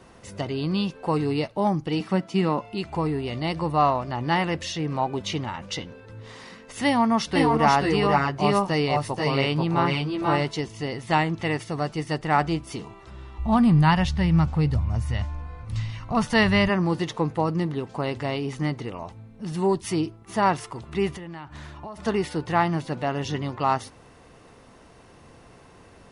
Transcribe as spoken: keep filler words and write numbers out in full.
starini koju je on prihvatio i koju je negovao na najlepši mogući način. Sve ono što je uradio, uradio ostaje, ostaje pokolenjima, pokolenjima koja će se zainteresovati za tradiciju, onim naraštajima koji dolaze. Ostaje veran muzičkom podneblju koje ga je iznedrilo. Zvuci carskog Prizrena ostali su trajno zabeleženi u glasu.